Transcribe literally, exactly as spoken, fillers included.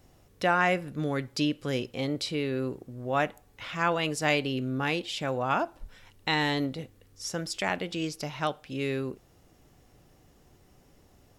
dive more deeply into what how anxiety might show up and some strategies to help you